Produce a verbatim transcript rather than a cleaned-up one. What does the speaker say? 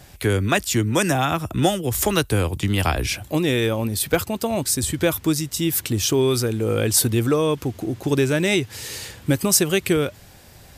Mathieu Monard, membre fondateur du Mirage. On est, on est super content, c'est super positif que les choses elles, elles se développent au, au cours des années. Maintenant, c'est vrai que